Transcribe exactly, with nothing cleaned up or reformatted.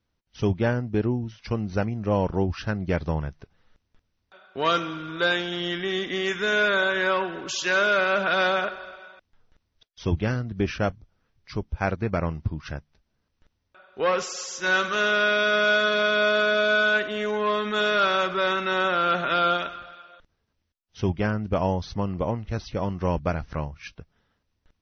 سوگند به روز چون زمین را روشن گرداند. واللیل اذا یغشاها. سوگند به شب چو پرده بر آن پوشد. والسماء وما بناها. سوگند به آسمان و آن کس که آن را برافراشت.